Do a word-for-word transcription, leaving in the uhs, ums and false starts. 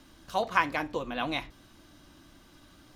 เขาผ่านการตรวจมาแล้วไง